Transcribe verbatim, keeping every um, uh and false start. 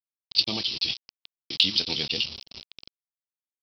C'est pas moi qui l'ai tué. Et qui vous a conduit à piège?